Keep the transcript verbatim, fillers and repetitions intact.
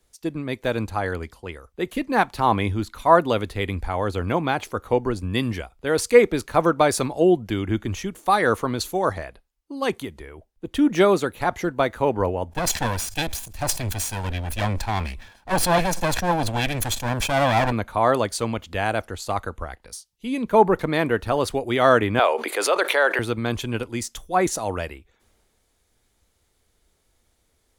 didn't make that entirely clear. They kidnap Tommy, whose card levitating powers are no match for Cobra's ninja. Their escape is covered by some old dude who can shoot fire from his forehead. Like you do. The two Joes are captured by Cobra while Destro escapes the testing facility with young Tommy. Oh, so I guess Destro was waiting for Storm Shadow out in the car like so much dad after soccer practice. He and Cobra Commander tell us what we already know, because other characters have mentioned it at least twice already.